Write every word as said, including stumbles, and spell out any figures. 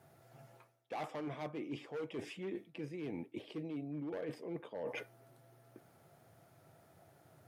Davon habe ich heute viel gesehen, ich kenne ihn nur als Unkraut.